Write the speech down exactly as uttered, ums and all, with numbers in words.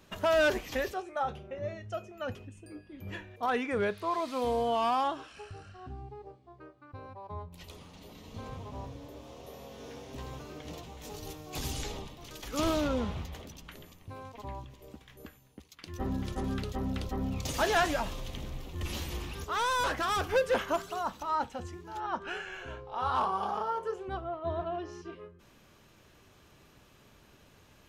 아, 개 짜증나, 개 짜증나, 개쓰레기. 아, 이게 왜 떨어져? 아. 으. 아니 아니야. 아, 가 편지. 아, 짜증나. 아, 짜증나. 씨.